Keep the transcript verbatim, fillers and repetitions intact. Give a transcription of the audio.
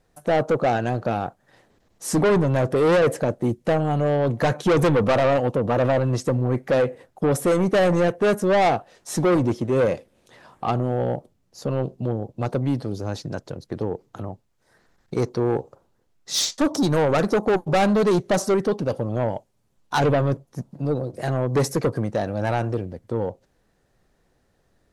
スターとか、なんか、すごいのになると エーアイ 使って一旦あの、楽器を全部バラバラ、音をバラバラにしてもう一回構成みたいにやったやつは、すごい出来で、あの、その、もう、またビートルズの話になっちゃうんですけど、あの、えっと、初期の割とこうバンドで一発撮り撮ってた頃のアルバムの、あの、ベスト曲みたいなのが並んでるんだけど、